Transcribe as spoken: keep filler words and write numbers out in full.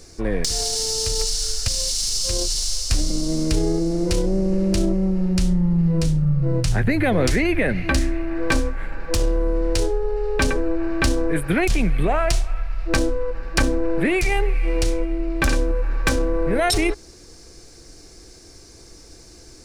เลยI think I'm a vegan. Is drinking blood vegan? You're not eating